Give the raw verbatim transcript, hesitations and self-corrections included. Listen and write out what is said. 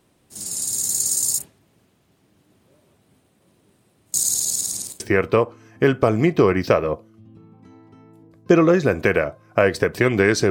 cierto, el palmito erizado. Pero la isla entera, a excepción de ese